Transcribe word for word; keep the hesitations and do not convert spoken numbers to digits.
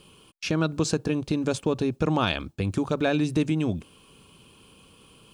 Šiemet bus atrinkti investuotojai pirmajam penki kablelis devyni